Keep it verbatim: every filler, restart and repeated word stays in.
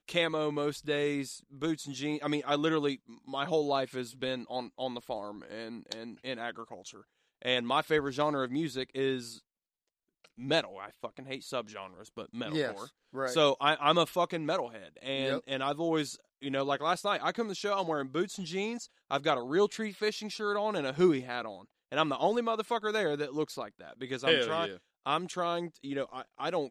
camo most days, boots and jeans. I mean, I literally, my whole life has been on, on the farm and, and in agriculture. And my favorite genre of music is metal. I fucking hate subgenres, but metalcore. Yes, right. So I, I'm a fucking metalhead. And, yep. and I've always, you know, like last night, I come to the show, I'm wearing boots and jeans. I've got a Real Tree fishing shirt on and a Huey hat on. And I'm the only motherfucker there that looks like that because I'm Hell trying, yeah. I'm trying to, you know, I, I don't